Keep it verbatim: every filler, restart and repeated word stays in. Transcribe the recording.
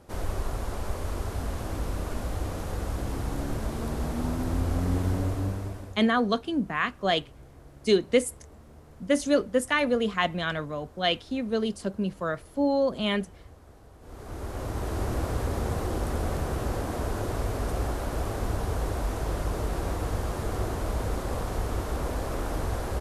And now looking back, like, dude, this this real this guy really had me on a rope. Like, he really took me for a fool. And